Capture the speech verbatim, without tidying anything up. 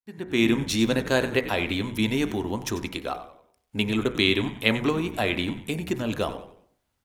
ന്റെ പേരും ജീവനക്കാരന്റെ ഐഡിയും വിനയപൂർവ്വം ചോദിക്കുക. നിങ്ങളുടെ പേരും എംപ്ലോയി ഐഡിയും എനിക്ക് നൽകാമോ?